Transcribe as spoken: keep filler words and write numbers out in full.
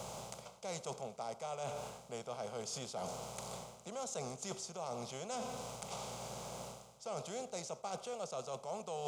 繼續同大家咧嚟到係去思想點樣承接《使徒行傳》呢？《使徒行傳》第十八章嘅時候就講到